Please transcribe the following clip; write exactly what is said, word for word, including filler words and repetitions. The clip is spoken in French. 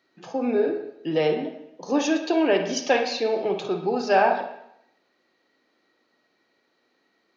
promeut, l'aile, rejetant la distinction entre beaux-arts